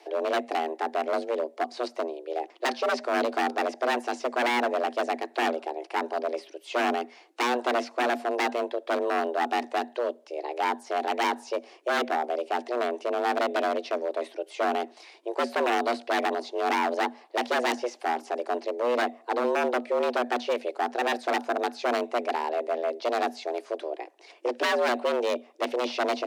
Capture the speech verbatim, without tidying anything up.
duemilatrenta per lo sviluppo sostenibile. L'arcivescovo ricorda l'esperienza secolare della Chiesa Cattolica nel campo dell'istruzione, tante le scuole fondate in tutto il mondo, aperte a tutti, ragazze e ragazzi e ai poveri che altrimenti non avrebbero ricevuto istruzione. In questo modo, spiega Monsignor Ausa, la Chiesa si sforza di contribuire ad un mondo più unito e pacifico attraverso la formazione integrale delle generazioni future. Il P L A S M quindi definisce necessario